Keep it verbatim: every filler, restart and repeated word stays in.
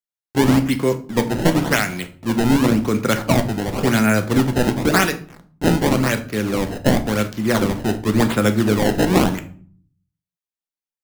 politico, dopo quindici anni di dominio incontrastato della scena nella politica nazionale, Angela Merkel sta per archiviare la sua esperienza alla guida della Germania.